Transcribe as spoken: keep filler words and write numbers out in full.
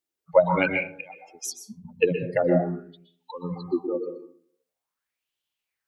pueden ver a veces materia fecal con un estudio